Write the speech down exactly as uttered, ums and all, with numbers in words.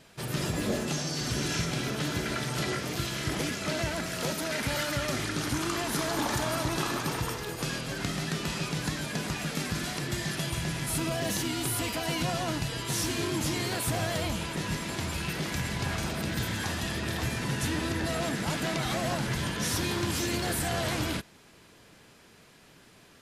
自分の頭を信じなさい。